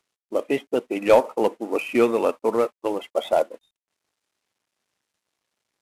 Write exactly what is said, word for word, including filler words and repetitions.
La festa té lloc a la població de la Torre de les Passades.